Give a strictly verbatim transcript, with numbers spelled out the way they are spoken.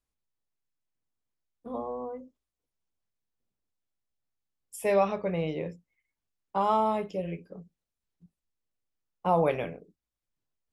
Ay, se baja con ellos. Ay, qué rico. Ah, bueno, no.